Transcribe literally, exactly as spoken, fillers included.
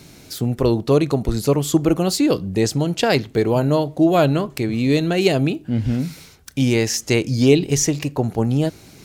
Es un productor y compositor súper conocido, Desmond Child, peruano-cubano que vive en Miami. Uh-huh. Y, este, y él es el que componía